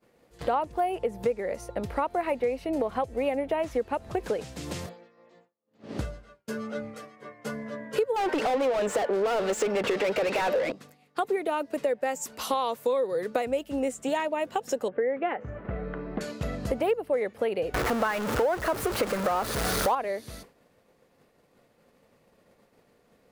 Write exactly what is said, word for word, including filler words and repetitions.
Dog play is vigorous, and proper hydration will help re-energize your pup quickly. People aren't the only ones that love a signature drink at a gathering. Help your dog put their best paw forward by making this D I Y Pupsicle for your guests. The day before your play date, combine four cups of chicken broth, water,